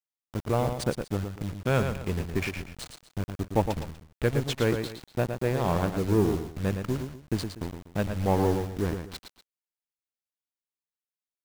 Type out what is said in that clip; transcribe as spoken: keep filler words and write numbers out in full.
The glance at the confirmed inhibitions at the bottom demonstrates that they are, as a rule, mental, physical, and moral rests.